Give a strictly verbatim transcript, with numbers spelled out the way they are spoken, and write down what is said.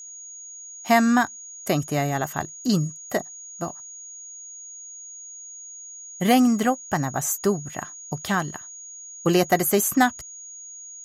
Hemma tänkte jag i alla fall inte vara. Regndropparna var stora och kalla och letade sig snabbt